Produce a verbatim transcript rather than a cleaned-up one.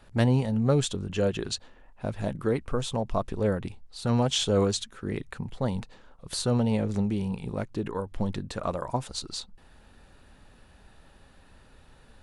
Many and most of the judges have had great personal popularity, so much so as to create complaint of so many of them being elected or appointed to other offices.